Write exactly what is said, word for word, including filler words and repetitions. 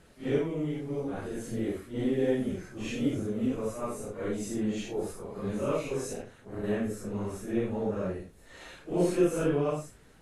Первым из них был отец Лев или Леонид, ученик знаменитого старца Паисия Величковского, канонизировавшегося в Нямецком монастыре в Молдавии. После отца Льва